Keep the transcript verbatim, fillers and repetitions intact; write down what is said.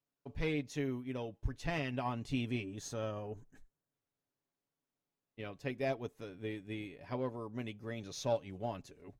paid to, you know, pretend on T V, so, you know, take that with the, the, the however many grains of salt you want to.